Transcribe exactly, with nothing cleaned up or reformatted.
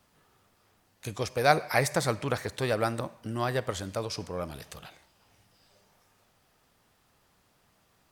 que Cospedal, a estas alturas que estoy hablando, no haya presentado su programa electoral.